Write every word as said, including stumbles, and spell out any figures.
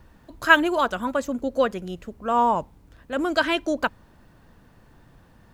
ทุกครั้งที่กูออกจากห้องประชุมกูโกรธอย่างงี้ทุกรอบแล้วมึงก็ให้กูกลับ